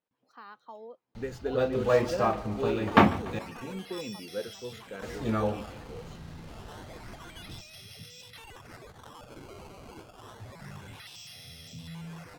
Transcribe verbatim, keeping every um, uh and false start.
ลูกค้าเขา Desde la Let the blade stop completely. Gente en diversos cargos You know. políticos.